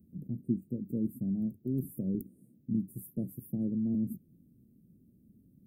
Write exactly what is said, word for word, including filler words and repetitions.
package.json, I also need to specify the minus